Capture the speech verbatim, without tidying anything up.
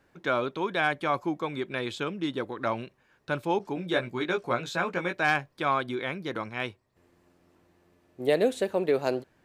hỗ trợ tối đa cho khu công nghiệp này sớm đi vào hoạt động. Thành phố cũng dành quỹ đất khoảng sáu trăm héc ta cho dự án giai đoạn hai. Nhà nước sẽ không điều hành